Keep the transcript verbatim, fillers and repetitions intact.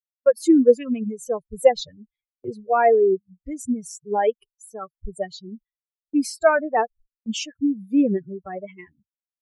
but soon resuming his self-possession, his wily, business-like self-possession, he started up and shook me vehemently by the hand.